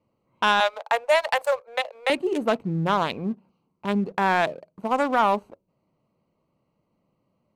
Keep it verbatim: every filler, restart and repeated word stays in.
Um, and then, and so Me- Maggie is like nine, and uh, Father Ralph